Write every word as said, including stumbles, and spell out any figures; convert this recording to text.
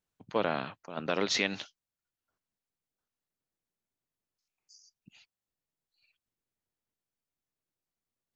para, para andar al cien.